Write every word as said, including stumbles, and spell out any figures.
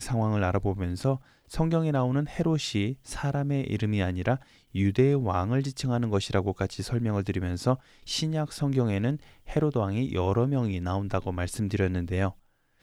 상황을 알아보면서 성경에 나오는 헤롯이 사람의 이름이 아니라 유대의 왕을 지칭하는 것이라고까지 설명을 드리면서 신약 성경에는 헤롯 왕이 여러 명이 나온다고 말씀드렸는데요.